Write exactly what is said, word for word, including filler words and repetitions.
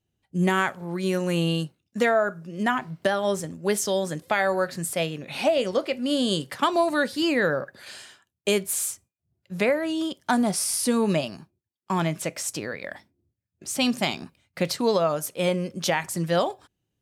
not really, there are not bells and whistles and fireworks and saying, hey, look at me, come over here. It's very unassuming on its exterior. Same thing. Cthulhu's in Jacksonville.